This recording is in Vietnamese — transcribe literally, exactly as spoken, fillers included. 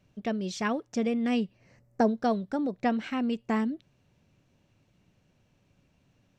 hai không một sáu cho đến nay, tổng cộng có một trăm hai mươi tám